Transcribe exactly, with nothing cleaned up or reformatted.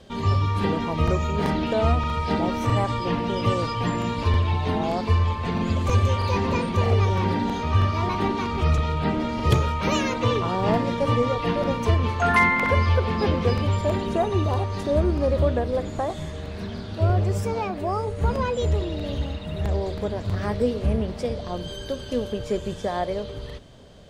चलो हम लोग इसका मॉब स्क्रैप लेते हैं और हाँ निकल गई अपने बच्चे। जल्दी चल चल यार चल, मेरे को डर लगता है। वो दूसरे वो ऊपर वाली तुमने है, वो ऊपर आ गई है, नीचे अब तो क्यों पीछे पीछे आ रहे हो?